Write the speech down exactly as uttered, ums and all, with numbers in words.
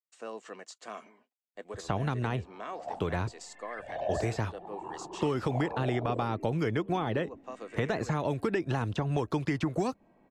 Sáu năm nay, tôi đáp. Ồ thế sao? Tôi không biết Alibaba có người nước ngoài đấy. Thế tại sao ông quyết định làm trong một công ty Trung Quốc?